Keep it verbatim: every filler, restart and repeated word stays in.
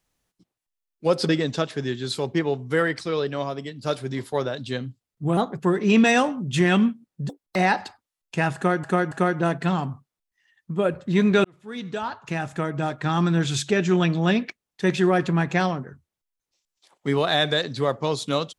What's the way to get in touch with you? Just so people very clearly know how to get in touch with you for that, Jim. Well, for email, Jim at cathcart cart dot com. But you can go to free dot cathcart dot com and there's a scheduling link. Takes you right to my calendar. We will add that into our post notes.